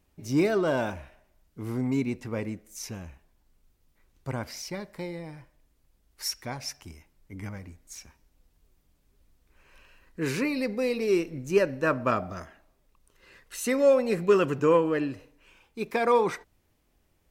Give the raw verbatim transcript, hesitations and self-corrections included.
Дело в мире творится, про всякое в сказке говорится. Жили-были дед да баба. Всего у них было вдоволь, и коровушка